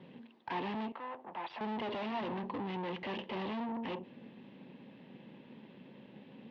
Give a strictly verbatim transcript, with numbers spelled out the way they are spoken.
Araneko basanderea emakumeen elkartearen